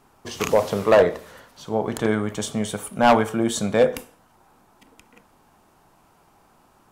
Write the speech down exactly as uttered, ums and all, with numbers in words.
the bottom blade. So what we do, we just use a, now we've loosened it,